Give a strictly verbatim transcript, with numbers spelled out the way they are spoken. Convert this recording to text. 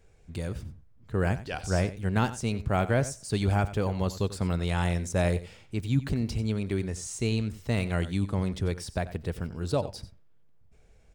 give, correct? Yes. Right? You're not seeing progress, so you have to almost look someone in the eye and say, if you continuing doing the same thing, are you going to expect a different result?